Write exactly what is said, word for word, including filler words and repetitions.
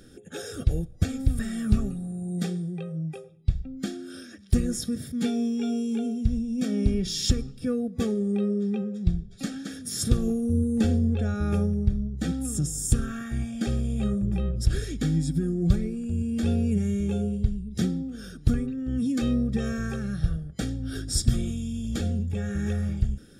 Oh, big Pharaoh, dance with me, shake your bones, slow down, it's a silence. He's been waiting to bring you down, snake eye.